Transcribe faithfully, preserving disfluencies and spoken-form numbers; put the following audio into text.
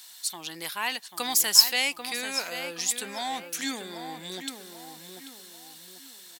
Parce qu'en général, en comment général, ça se fait que, euh, justement, que, euh, plus on monte, plus on monte